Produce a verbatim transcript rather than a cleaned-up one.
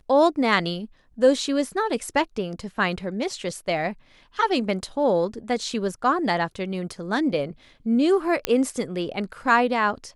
Old Nanny, though she was not expecting to find her mistress there, having been told that she was gone that afternoon to London, knew her instantly and cried out,